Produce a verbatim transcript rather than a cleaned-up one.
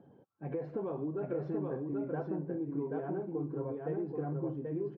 Aquesta beguda presenta activitat antimicrobiana contra bacteris gram positius